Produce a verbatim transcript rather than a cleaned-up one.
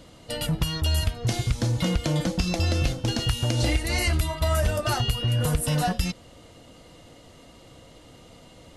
Chiri mumoyo bangu ndinoziva